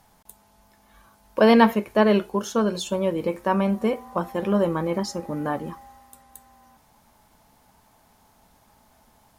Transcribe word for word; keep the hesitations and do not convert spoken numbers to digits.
Pueden afectar el curso del sueño directamente o hacerlo de manera secundaria.